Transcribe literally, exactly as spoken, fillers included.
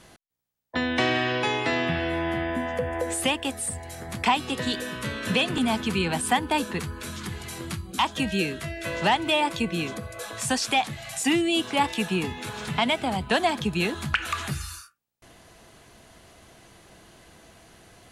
清潔、快適、便利なアキュビューはさんタイプ。アキュビュー、ワンデーアキュビュー、そしてツーウィークアキュビュー。あなたはどのアキュビュー？